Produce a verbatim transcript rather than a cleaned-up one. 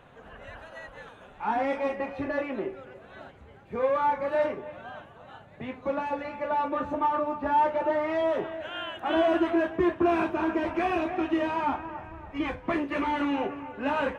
आएंगे डिक्शनरी में जो आ गए पिपला लिखला मुसमानू जा गए अरे जिकले पिपला ताके गैर तुझे ये पंजमानू लाल